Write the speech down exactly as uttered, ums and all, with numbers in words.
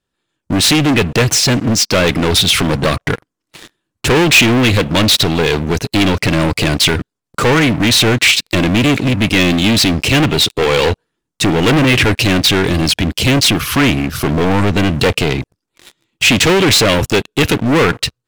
receiving a death sentence diagnosis from a doctor. Told she only had months to live with anal canal cancer, Corey researched and immediately began using cannabis oil to eliminate her cancer and has been cancer-free for more than a decade. She told herself that if it worked,